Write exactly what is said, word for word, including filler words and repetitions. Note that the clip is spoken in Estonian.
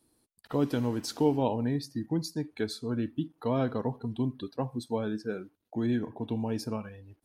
Katja Novitskova on Eesti kunstnik, kes oli pikka aega rohkem tuntud rahvusvahelisel kui kodumaisel areenil.